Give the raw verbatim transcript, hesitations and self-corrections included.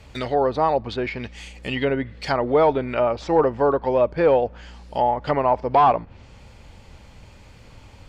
in the horizontal position, and you're going to be kind of welding uh, sort of vertical uphill uh, coming off the bottom.